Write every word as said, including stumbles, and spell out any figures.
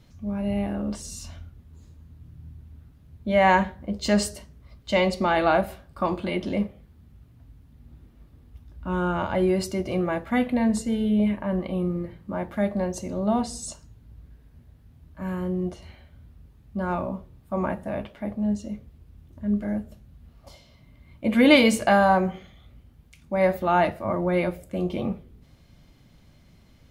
What else? Yeah, it just changed my life completely. Uh, I used it in my pregnancy and in my pregnancy loss, and now for my third pregnancy and birth. It really is a way of life or way of thinking.